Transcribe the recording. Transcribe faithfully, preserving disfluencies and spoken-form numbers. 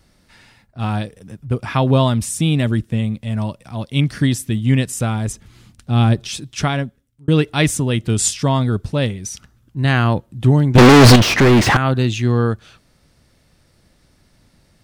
uh, the, how well I'm seeing everything, and I'll I'll increase the unit size, uh, ch- try to really isolate those stronger plays. Now, during the losing streaks, how does your